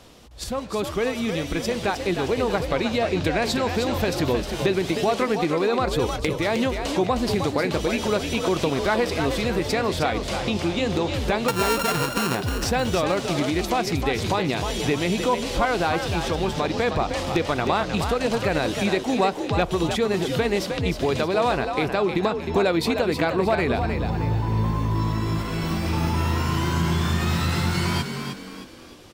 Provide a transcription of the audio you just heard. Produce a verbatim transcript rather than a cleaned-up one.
Suncoast Credit Union presenta el noveno Gasparilla International Film Festival del veinticuatro al veintinueve de marzo, este año con más de ciento cuarenta películas y cortometrajes en los cines de Channelside, incluyendo Tango Blanco de Argentina, Sand Dollar y Vivir es Fácil de España, de México Paradise y Somos Maripepa, de Panamá Historias del Canal y de Cuba las producciones Venice y Poeta de La Habana, esta última con la visita de Carlos Varela.